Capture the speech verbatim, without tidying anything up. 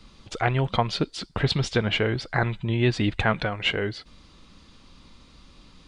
annual concerts, Christmas dinner shows, and New Year's Eve countdown shows.